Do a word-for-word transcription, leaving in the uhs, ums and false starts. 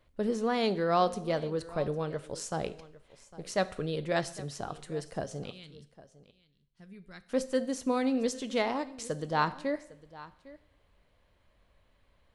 But his languor altogether was quite a wonderful sight, except when he addressed himself to his cousin Annie. "Have you breakfasted this morning, Mister Jack?" said the doctor.